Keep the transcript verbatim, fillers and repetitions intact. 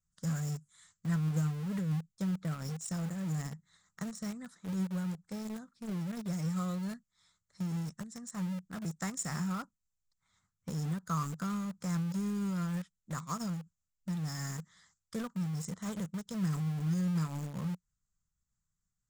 trời nằm gần với đường chân trời, sau đó là ánh sáng nó phải đi qua một cái lớp khí quyển nó dày hơn á, thì ánh sáng xanh nó bị tán xạ hết, thì nó còn có cam với đỏ thôi, nên là cái lúc này mình sẽ thấy được mấy cái màu như màu